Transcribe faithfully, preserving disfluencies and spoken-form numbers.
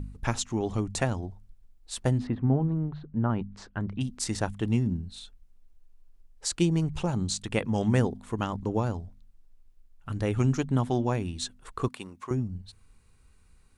pastoral hotel, spends his mornings, nights and eats his afternoons, scheming plans to get more milk from out the well, and a hundred novel ways of cooking prunes.